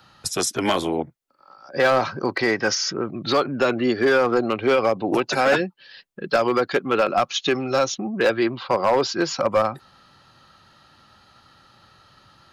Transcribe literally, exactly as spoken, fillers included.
Ist das immer so? Ja, okay, das äh, sollten dann die Hörerinnen und Hörer beurteilen. Darüber könnten wir dann abstimmen lassen, wer wem voraus ist, aber